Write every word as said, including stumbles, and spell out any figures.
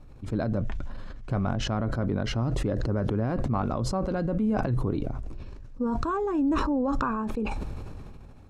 في الأدب، كما شارك بنشاط في التبادلات مع الأوساط الأدبية الكورية. وقال إنه وقع في